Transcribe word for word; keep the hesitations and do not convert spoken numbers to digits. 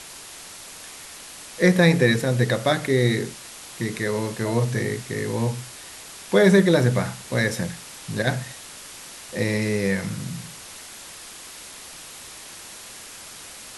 Esta es interesante, capaz que, que, que vos, que vos te, que vos, puede ser que la sepas, puede ser, ¿ya? Eh,